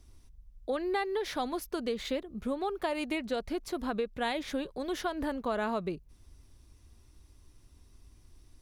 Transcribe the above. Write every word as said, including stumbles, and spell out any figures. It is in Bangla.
অন্যান্য সমস্ত দেশের ভ্রমণকারীদের যথেচ্ছভাবে প্রায়শই অনুসন্ধান করা হবে।